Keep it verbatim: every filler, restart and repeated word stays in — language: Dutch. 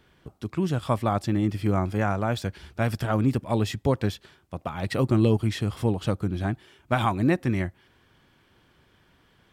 De Kloeze gaf laatst in een interview aan van ja, luister, wij vertrouwen niet op alle supporters, wat bij Ajax ook een logisch uh, gevolg zou kunnen zijn. Wij hangen netten neer.